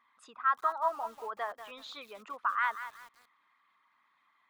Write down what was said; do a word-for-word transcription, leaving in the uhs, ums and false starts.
其他东欧盟国的军事援助法案。